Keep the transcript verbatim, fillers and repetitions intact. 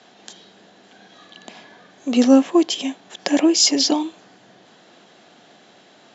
беловодье второй сезон